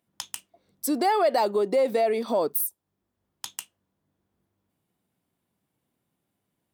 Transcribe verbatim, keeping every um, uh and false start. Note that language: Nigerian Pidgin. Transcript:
Today weather go dey very hot.